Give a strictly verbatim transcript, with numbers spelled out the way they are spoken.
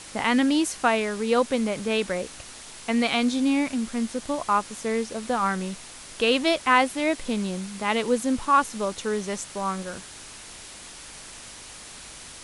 The enemy's fire reopened at daybreak, and the engineer and principal officers of the army gave it as their opinion that it was impossible to resist longer.